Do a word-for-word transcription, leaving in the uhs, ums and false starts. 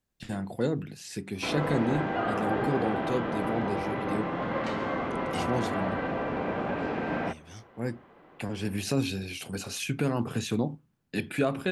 Ce qui est incroyable, c'est que chaque année, il est encore dans le top des ventes des jeux vidéo. Eh Franchement, ben, j'ai- eh ben. ouais, quand j'ai vu ça, j'ai je trouvais ça super impressionnant. Et puis après,